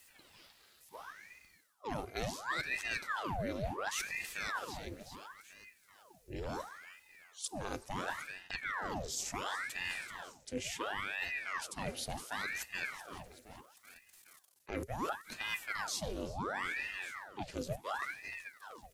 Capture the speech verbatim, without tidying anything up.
No, it's not really much things. Yeah. Start that. It's trying to show those types of functions. I want confidence in the world because of